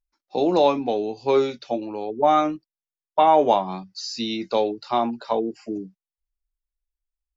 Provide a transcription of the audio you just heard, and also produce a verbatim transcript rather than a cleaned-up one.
好耐無去銅鑼灣巴華士道探舅父